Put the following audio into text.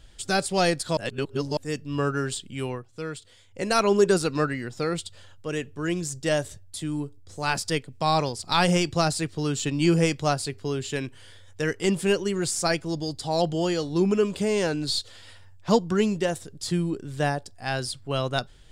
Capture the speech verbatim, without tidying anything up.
So that's why it's called it murders your thirst. And not only does it murder your thirst, but it brings death to plastic bottles. I hate plastic pollution. You hate plastic pollution. Their infinitely recyclable tall boy aluminum cans help bring death to that as well. That